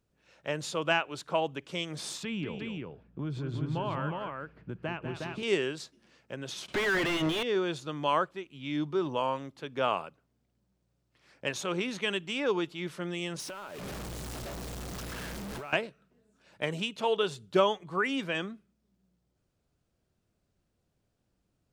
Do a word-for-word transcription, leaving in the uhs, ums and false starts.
And so that was called the king's seal. It was his it was mark, his mark that that, that was that. his, and the Spirit in you is the mark that you belong to God. And so he's going to deal with you from the inside. Right? And he told us, don't grieve him.